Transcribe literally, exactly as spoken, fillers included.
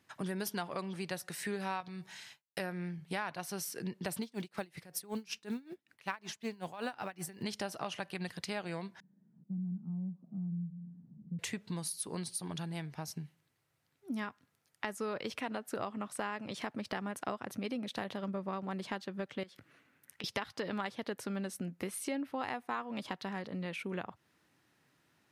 Und wir müssen auch irgendwie das Gefühl haben, ähm, ja, dass es, dass nicht nur die Qualifikationen stimmen. Klar, die spielen eine Rolle, aber die sind nicht das ausschlaggebende Kriterium. Sondern auch ähm, der Typ muss zu uns, zum Unternehmen passen. Ja. Also ich kann dazu auch noch sagen, ich habe mich damals auch als Mediengestalterin beworben und ich hatte wirklich, ich dachte immer, ich hätte zumindest ein bisschen Vorerfahrung. Ich hatte halt in der Schule auch